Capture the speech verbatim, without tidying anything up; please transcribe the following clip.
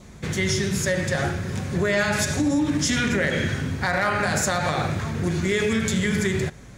Education center where school children around Asaba would be able to use it.